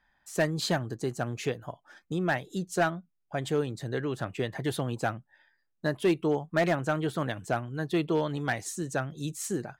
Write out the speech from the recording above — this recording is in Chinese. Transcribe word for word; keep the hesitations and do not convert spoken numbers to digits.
三项的这张券齁，你买一张环球影城的入场券，它就送一张，那最多买两张就送两张，那最多你买四张一次啦，